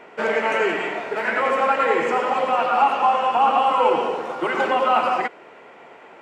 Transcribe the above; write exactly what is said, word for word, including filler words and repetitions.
Kita akan teruskan lagi sambutan Akmal Maharu dua ribu empat belas.